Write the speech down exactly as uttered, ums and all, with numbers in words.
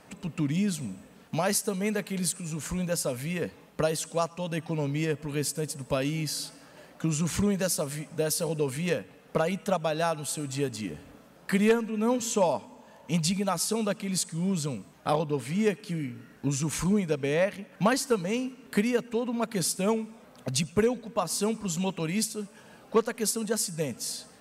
para o turismo, mas também daqueles que usufruem dessa via para escoar toda a economia para o restante do país, que usufruem dessa, dessa rodovia para ir trabalhar no seu dia a dia, criando não só indignação daqueles que usam a rodovia, que usufruem da B R, mas também cria toda uma questão de preocupação para os motoristas quanto à questão de acidentes.